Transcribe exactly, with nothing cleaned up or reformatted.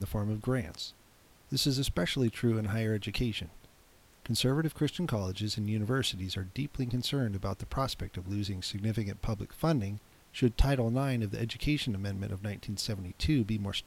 the form of grants. This is especially true in higher education. Conservative Christian colleges and universities are deeply concerned about the prospect of losing significant public funding should Title nine of the Education Amendment of nineteen seventy-two be more